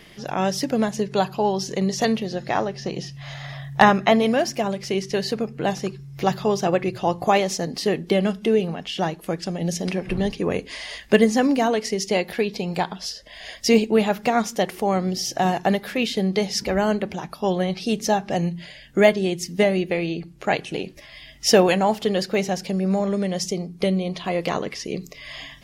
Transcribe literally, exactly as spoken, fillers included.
are supermassive black holes in the centers of galaxies. Um, and in most galaxies, those supermassive black holes are what we call quiescent, so they're not doing much, like, for example, in the center of the Milky Way. But in some galaxies, they are accreting gas. So we have gas that forms uh, an accretion disk around the black hole, and it heats up and radiates very, very brightly. So, and often those quasars can be more luminous than, than the entire galaxy.